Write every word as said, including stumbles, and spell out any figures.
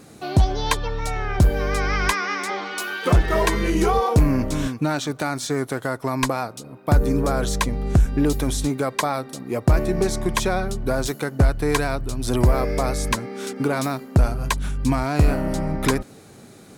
Только у нее. mm, Наши танцы это как ламбада под январским лютым снегопадом. Я по тебе скучаю, даже когда ты рядом. Взрывоопасная граната моя клетка.